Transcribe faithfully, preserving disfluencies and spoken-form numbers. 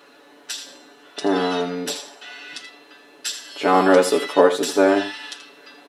and genres, of course, is there.